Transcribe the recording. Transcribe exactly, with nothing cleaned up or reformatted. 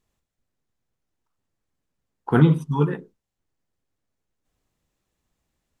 Con il sole